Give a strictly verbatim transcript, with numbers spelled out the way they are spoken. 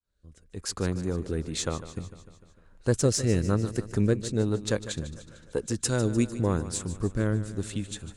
exclaimed the old lady sharply. Let us hear none of the conventional objections that deter weak minds from preparing for the future.